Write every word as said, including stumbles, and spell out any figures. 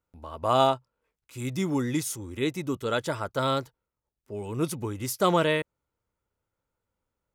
बाबा, केदी व्हडली सूय रे ती दोतोराच्या हातांत. पळोवनूच भंय दिसता मरे.